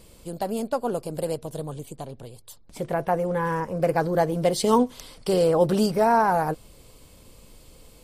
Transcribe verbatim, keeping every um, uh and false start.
Ayuntamiento, con lo que en breve podremos licitar el proyecto. Se trata de una envergadura de inversión que obliga a